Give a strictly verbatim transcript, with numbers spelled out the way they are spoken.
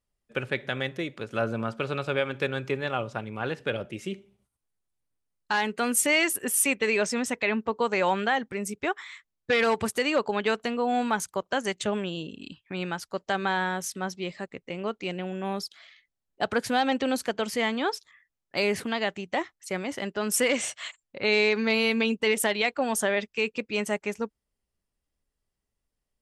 perfectamente y pues las demás personas obviamente no entienden a los animales, pero a ti sí. Ah, entonces, sí, te digo, sí me sacaría un poco de onda al principio, pero pues te digo, como yo tengo mascotas, de hecho mi, mi mascota más, más vieja que tengo tiene unos, aproximadamente unos catorce años, es una gatita, siames, entonces eh, me, me interesaría como saber qué, qué piensa, qué es lo